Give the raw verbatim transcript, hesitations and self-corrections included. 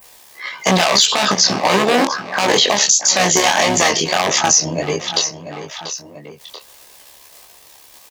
In der Aussprache zum Euro habe ich oft zwei sehr einseitige Auffassungen erlebt.